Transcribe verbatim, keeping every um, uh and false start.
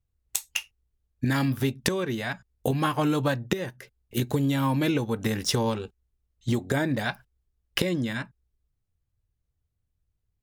Nam Victoria omako lobo adek I kunyango me lobo del col: Uganda, Kenya,